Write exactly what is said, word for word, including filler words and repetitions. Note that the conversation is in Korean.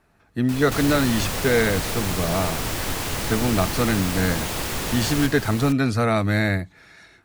임기가 끝나는 이십 대 지도부가 대부분 낙선했는데 이십일 대 당선된 사람의